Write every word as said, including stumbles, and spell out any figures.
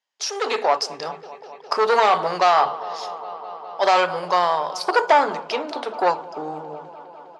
충격일 것 같은데요. 그동안 뭔가 어 나를 뭔가 속였다는 느낌도 들 것 같고